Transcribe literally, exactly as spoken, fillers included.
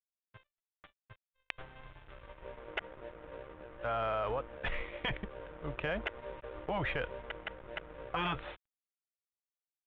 Uh, what? Okay. Whoa, shit. Oh, that's...